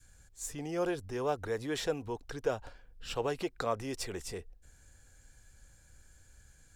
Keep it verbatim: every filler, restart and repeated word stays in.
সিনিয়রের দেওয়া গ্র্যাজুয়েশন বক্তৃতা সবাইকে কাঁদিয়ে ছেড়েছে।